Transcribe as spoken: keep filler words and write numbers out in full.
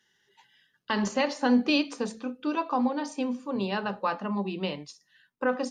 En cert sentit s'estructura com una simfonia de quatre moviments, però que